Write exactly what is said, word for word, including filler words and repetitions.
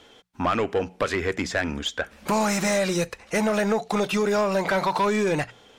Manu pomppasi heti sängystä. Voi veljet, en ole nukkunut juuri ollenkaan koko yönä.